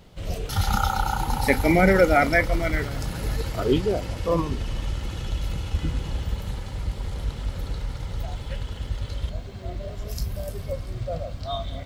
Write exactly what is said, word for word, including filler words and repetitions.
ചെക്കന്മാരുടെ കാരണക്കന്മാരുടെ അറിയില്ല.